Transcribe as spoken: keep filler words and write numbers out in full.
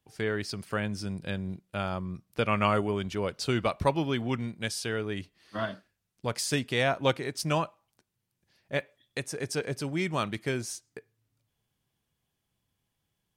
Fairy some friends and and um, that I know will enjoy it too, but probably wouldn't necessarily right like seek out. Like it's not. It, it's it's a it's a weird one because